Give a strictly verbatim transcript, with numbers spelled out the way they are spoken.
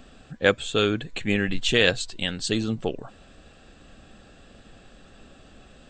episode Community Chest in Season four.